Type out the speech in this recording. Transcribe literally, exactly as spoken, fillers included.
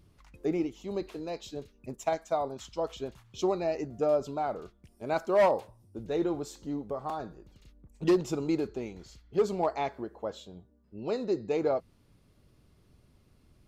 They need a human connection and tactile instruction, showing that it does matter. And after all, the data was skewed behind it. Getting to the meat of things, here's a more accurate question. When did data